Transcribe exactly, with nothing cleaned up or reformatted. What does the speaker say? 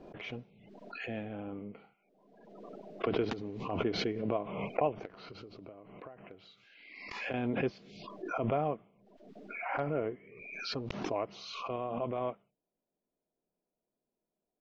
action. And but this isn't obviously about politics. This is about practice, and it's about how to some thoughts uh, about